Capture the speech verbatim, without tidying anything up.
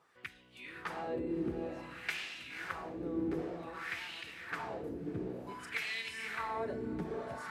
It's getting harder.